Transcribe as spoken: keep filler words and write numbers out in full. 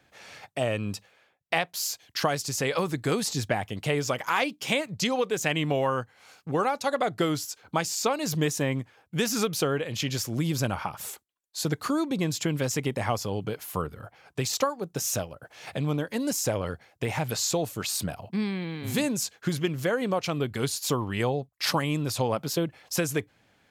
And Epps tries to say, oh, the ghost is back. And Kay is like, I can't deal with this anymore. We're not talking about ghosts. My son is missing. This is absurd. And she just leaves in a huff. So the crew begins to investigate the house a little bit further. They start with the cellar. And when they're in the cellar, they have a sulfur smell. Mm. Vince, who's been very much on the ghosts are real train this whole episode, says that